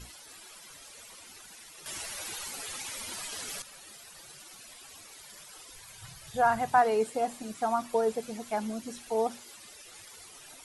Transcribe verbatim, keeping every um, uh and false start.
Já reparei, isso é assim, isso é uma coisa que requer muito esforço.